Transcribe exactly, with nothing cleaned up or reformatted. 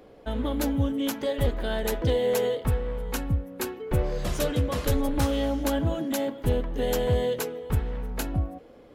Ama Mungu nitelekarete Soli mokengo moye mwanu ne pepe